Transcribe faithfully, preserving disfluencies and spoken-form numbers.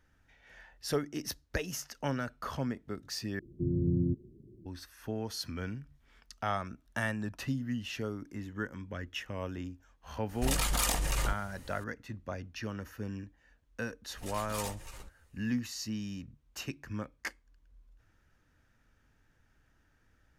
So it's based on a comic book series, Forceman, um, and the T V show is written by Charlie Hovell, uh, directed by Jonathan Ertzweil, Lucy Tickmuck,